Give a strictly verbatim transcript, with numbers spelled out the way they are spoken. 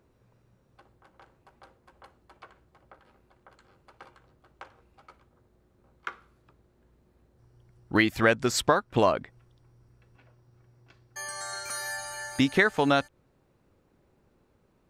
Rethread the spark plug. Be careful not